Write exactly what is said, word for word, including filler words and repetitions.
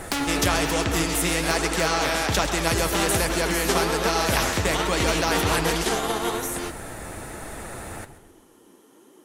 You drive up insane at the car, chatting on your face, left your brain on the tar. Take away your life and then